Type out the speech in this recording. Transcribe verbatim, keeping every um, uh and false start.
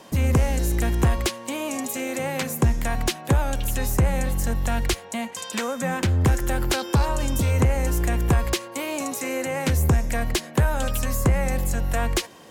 Интерес, как так неинтересно, как бьется сердце, так не любя. Как так пропал интерес, как так неинтересно, как бьется сердце, так